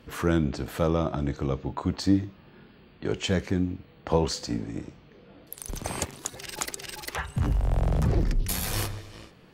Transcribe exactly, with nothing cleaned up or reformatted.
Friend Tefela and Nicola Pukuti, you're checking Pulse T V.